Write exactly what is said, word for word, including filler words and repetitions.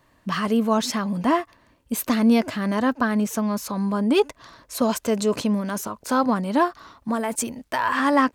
भारी वर्षा हुँदा स्थानीय खाना र पानीसँग सम्बन्धित स्वास्थ्य जोखिम हुन सक्छ भनेर मलाई चिन्ता लाग्छ।